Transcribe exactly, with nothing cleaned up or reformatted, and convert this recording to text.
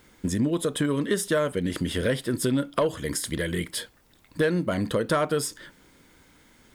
Sie Mozart hören ist ja, wenn ich mich recht entsinne, auch längst widerlegt. Denn beim Teutates